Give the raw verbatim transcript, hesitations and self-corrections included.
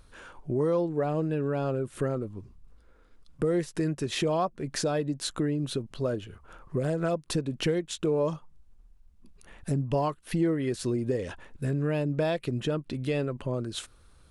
whirled round and round in front of him, burst into sharp, excited screams of pleasure, ran up to the church door and barked furiously there, then ran back and jumped again upon his